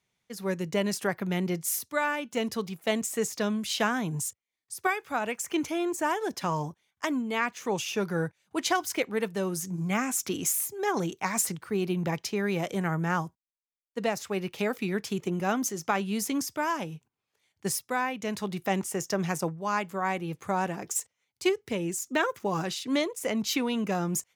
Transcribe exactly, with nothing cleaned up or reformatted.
is where the dentist-recommended Spry Dental Defense System shines. Spry products contain xylitol, a natural sugar which helps get rid of those nasty, smelly, acid-creating bacteria in our mouth. The best way to care for your teeth and gums is by using Spry. The Spry Dental Defense System has a wide variety of products: toothpaste, mouthwash, mints, and chewing gums